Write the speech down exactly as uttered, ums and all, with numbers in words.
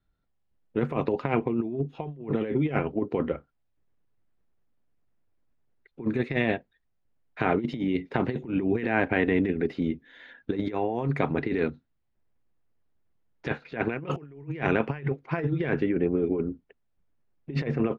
แล้วฝั่งตรงข้ามเขารู้ข้อมูลอะไรทุกอย่างของคุณหมดอ่ะคุณก็แค่หาวิธีทำให้คุณรู้ให้ได้ภายในหนึ่งนาทีแล้วย้อนกลับมาที่เดิมจากจากนั้นเมื่อคุณรู้ทุกอย่างแล้วไพ่ทุกไพ่ทุกอย่างจะอยู่ในมือคุณนี่ใช้สำหรับ